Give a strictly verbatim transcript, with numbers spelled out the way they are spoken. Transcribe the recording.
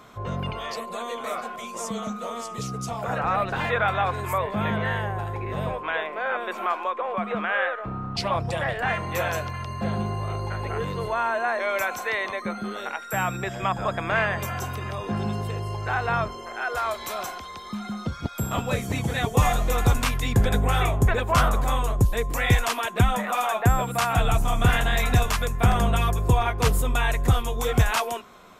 Out of all the shit I lost the most, nigga. Man, I miss my motherfucking mind. Trump down. Yeah. This is a wild life. Heard what I said, nigga. I said I miss my fucking mind. I lost, I lost. I'm waist deep in that water, thug. I'm knee deep in the ground. Left around the corner, they praying on my downfall. Ever since I lost my mind, I ain't never been found. All before I go, somebody coming with me. I want